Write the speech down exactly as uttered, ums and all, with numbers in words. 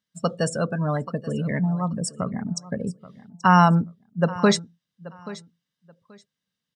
flip this open really quickly here, and I love this program. It's pretty. Um, the push, the push, the push.